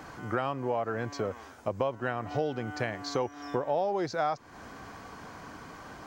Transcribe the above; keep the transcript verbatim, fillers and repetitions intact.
groundwater into above ground holding tanks. So we're always asked